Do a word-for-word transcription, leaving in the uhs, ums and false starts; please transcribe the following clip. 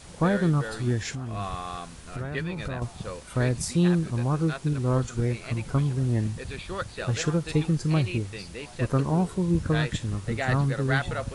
quite enough to reassure me. Um, uh, giving an so for I had seen a moderately large wave come tumbling in. I should have taken to my heels, with an awful recollection of the drowned village